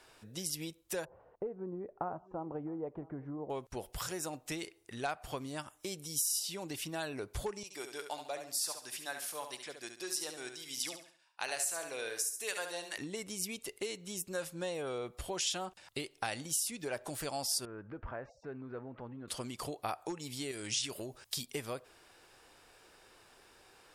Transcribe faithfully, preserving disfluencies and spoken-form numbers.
dix-huit est venu à Saint-Brieuc il y a quelques jours pour présenter la première édition des finales Pro League de handball, une sorte de finale fort des clubs de deuxième division à la salle Stereden les dix-huit et dix-neuf mai prochains. Et à l'issue de la conférence de presse, nous avons tendu notre micro à Olivier Giraud qui évoque